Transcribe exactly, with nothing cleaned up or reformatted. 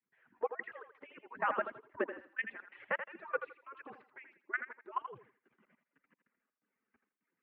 What would you receive without much movement this winter? And into a geological spring, where would go?